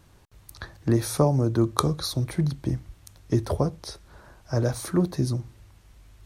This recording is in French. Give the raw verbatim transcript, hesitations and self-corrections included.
Les formes de coque sont tulipées, étroites, à la flottaison.